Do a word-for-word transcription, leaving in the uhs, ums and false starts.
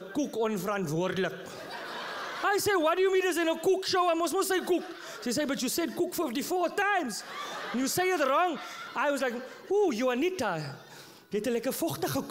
koek onverantwoordelik. I say, what do you mean is in a cook show? I must, must say cook. She said, but you said cook fifty-four times. You say it wrong. I was like, ooh, Juanita. Jy het 'n lekker vochtige